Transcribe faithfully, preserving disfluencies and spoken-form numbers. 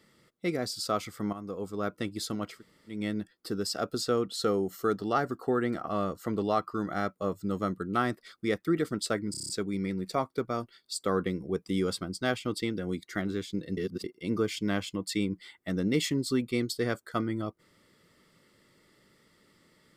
Hey guys, it's Sasha from On the Overlap. Thank you so much for tuning in to this episode. So for the live recording uh, from the Locker Room app of November ninth, we had three different segments that we mainly talked about, starting with the U S men's national team. Then we transitioned into the English national team and the Nations League games they have coming up.